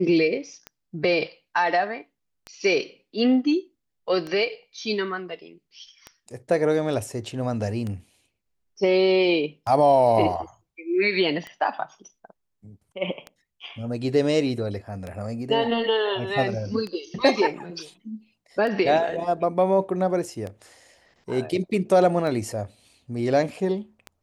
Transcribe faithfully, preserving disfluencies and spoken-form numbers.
Inglés, B, árabe, C, hindi o D, chino mandarín. Esta creo que me la sé, chino mandarín. Sí, sí, sí, ¡Vamos! sí, muy bien, eso está fácil. Está fácil. No me quite mérito, Alejandra, no me quite No, no, mérito. no, no, no, Alejandra. muy bien, muy bien, muy bien. Vas bien, Ya, vas ya, bien. va- vamos con una parecida. A Eh, ver. ¿quién pintó a la Mona Lisa? ¿Miguel Ángel?